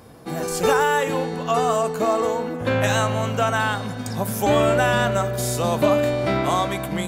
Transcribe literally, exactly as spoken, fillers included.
Lesz rájobb alkalom, elmondanám, ha volnának szavak, amik mi